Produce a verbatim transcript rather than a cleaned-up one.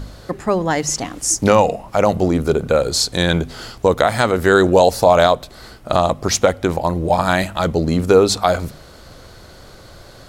a pro-life stance? No, I don't believe that it does. And look, I have a very well thought out uh, perspective on why I believe those. I have